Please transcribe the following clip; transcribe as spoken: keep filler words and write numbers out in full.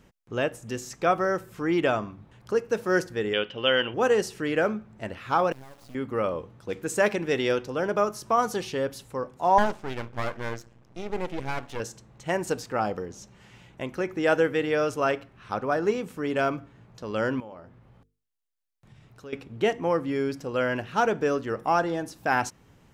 Let's discover freedom. Click the first video to learn what is freedom and how it helps you grow. Click the second video to learn about sponsorships for all Freedom Partners, even if you have just ten subscribers. And click the other videos like How Do I Leave Freedom to learn more. Click Get More Views to learn how to build your audience fast.